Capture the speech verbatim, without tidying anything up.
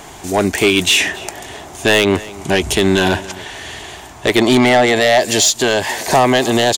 one-page thing. I can uh, I can email you that. Just uh, comment and ask